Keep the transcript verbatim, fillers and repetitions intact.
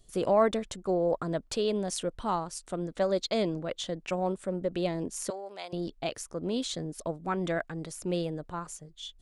the order to go and obtain this repast from the village inn which had drawn from Bibiaine so many exclamations of wonder and dismay in the passage.